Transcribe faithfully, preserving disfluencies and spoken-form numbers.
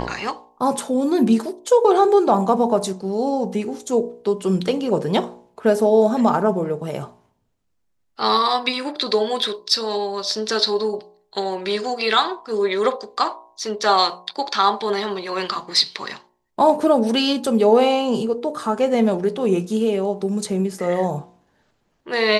가요? 아, 저는 미국 쪽을 한 번도 안 가봐가지고, 미국 쪽도 좀 땡기거든요? 그래서 한번 알아보려고 해요. 아, 미국도 너무 좋죠. 진짜 저도 어, 미국이랑 그리고 유럽 국가 진짜 꼭 다음번에 한번 여행 가고 싶어요. 어, 그럼 우리 좀 여행 이거 또 가게 되면 우리 또 얘기해요. 너무 재밌어요. 네.